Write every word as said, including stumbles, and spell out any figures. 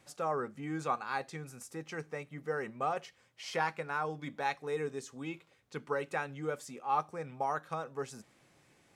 Star reviews on iTunes and Stitcher. Thank you very much. Shaq and I will be back later this week to break down U F C Auckland, Mark Hunt versus